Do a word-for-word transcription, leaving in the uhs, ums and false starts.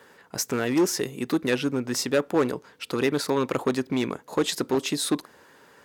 Остановился и тут неожиданно для себя понял, что время словно проходит мимо. Хочется получить в суд